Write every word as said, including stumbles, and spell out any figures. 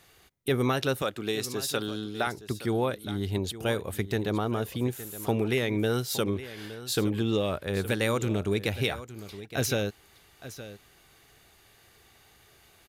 Jeg var meget glad for, at du læste så langt du gjorde i hendes brev, og fik den der meget, meget fine formulering med, som, som lyder, øh, hvad laver du, når du ikke er her? Altså,